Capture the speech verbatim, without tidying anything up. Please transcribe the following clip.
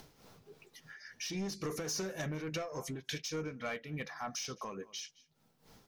She is Professor Emerita of Literature and Writing at Hampshire College.